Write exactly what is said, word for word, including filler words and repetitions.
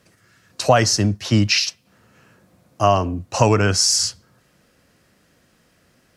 twice impeached um, POTUS